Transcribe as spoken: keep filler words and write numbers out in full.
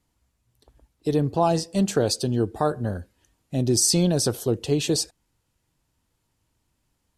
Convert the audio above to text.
It implies interest in your partner, and is seen as a flirtatious